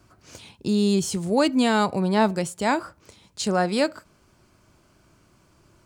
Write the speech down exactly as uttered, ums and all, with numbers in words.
И сегодня у меня в гостях человек,